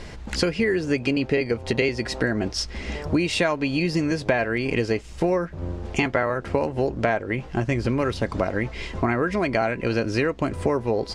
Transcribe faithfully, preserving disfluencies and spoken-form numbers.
So here's the guinea pig of today's experiments. We shall be using this battery. It is a four amp hour twelve volt battery. I think it's a motorcycle battery. When I originally got it, it was at zero point four volts.